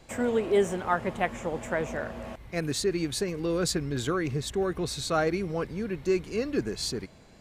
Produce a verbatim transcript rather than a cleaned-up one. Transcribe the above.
Truly is an architectural treasure. And the City of Saint Louis and Missouri Historical Society want you to dig into this city.